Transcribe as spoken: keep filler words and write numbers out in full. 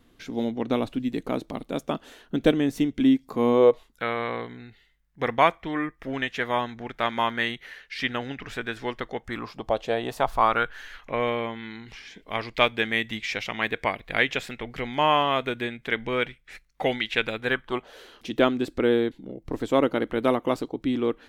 și vom aborda la studii de caz partea asta, în termeni simpli că uh, bărbatul pune ceva în burta mamei și înăuntru se dezvoltă copilul și după aceea iese afară, uh, ajutat de medic și așa mai departe. Aici sunt o grămadă de întrebări comice de-a dreptul. Citeam despre o profesoară care preda la clasă copiilor